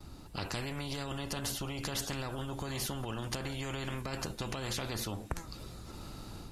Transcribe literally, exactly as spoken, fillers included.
Akademia honetan zuri ikasten lagunduko dizun boluntariororen bat topa dezakezu.